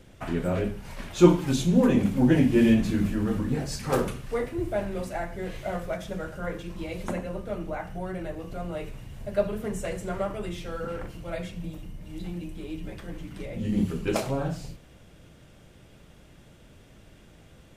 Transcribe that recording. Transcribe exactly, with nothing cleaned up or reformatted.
About it. So this morning we're going to get into, if you remember, yes, Carter. Where can we find the most accurate uh, reflection of our current G P A? Because like I looked on Blackboard and I looked on like a couple different sites, and I'm not really sure what I should be using to gauge my current G P A. You mean for this class?